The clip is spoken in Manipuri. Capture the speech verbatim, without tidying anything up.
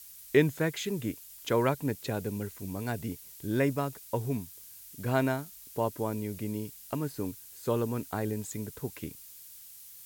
ꯏꯟꯐꯦꯛꯁꯟꯒꯤ ꯆꯥꯎꯔꯥꯛꯅ ꯆꯥꯗ ꯃꯔꯐꯨ ꯃꯉꯥꯗꯤ ꯂꯩꯕꯥꯛ ꯑꯍꯨꯝ ꯘꯥꯅꯥ, ꯄꯥꯄꯨꯋꯥ ꯅ꯭ꯌꯨ ꯒꯤꯅꯤ, ꯑꯃꯁꯨꯡ ꯁꯣꯂꯣꯃꯣꯟ ꯑꯥꯏꯂꯦꯟꯗꯁꯤꯡꯗ ꯊꯣꯛꯈꯤ꯫